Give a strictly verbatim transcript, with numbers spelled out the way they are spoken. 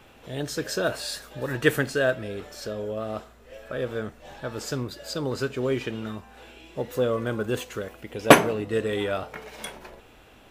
And success. What a difference that made. So uh, if I ever have a sim similar situation, uh, hopefully I'll remember this trick, because that really did a uh,